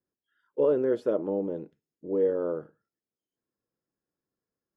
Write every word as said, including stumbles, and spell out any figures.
Well, and there's that moment where